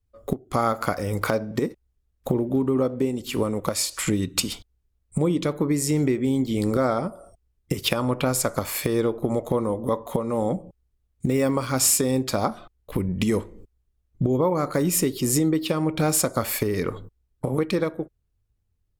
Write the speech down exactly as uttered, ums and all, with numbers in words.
ku paaka enkadde ku luguudo lwa Ben Kiwanuka Street. Muyita ku bizimbe bingi nga ekya Mutaasa Kafeero ku mukono ogwa kkono ne Yamaha Center ku ddyo. Bw'oba waakayisa ekizimbe kya Mutaasa Kafeero owetera ku